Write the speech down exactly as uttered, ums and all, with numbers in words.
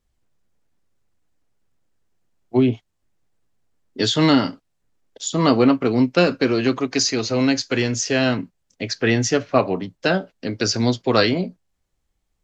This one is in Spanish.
Uy, es una, es una buena pregunta, pero yo creo que sí, o sea, una experiencia, experiencia favorita, empecemos por ahí.